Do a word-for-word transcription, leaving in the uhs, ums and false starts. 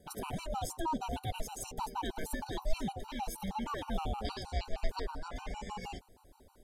Sabemos todo lo que necesitas para persona.